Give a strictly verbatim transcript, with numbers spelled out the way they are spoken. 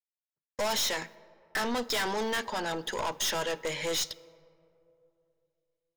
باشه، اما گمون نکنم تو آبشار بهشت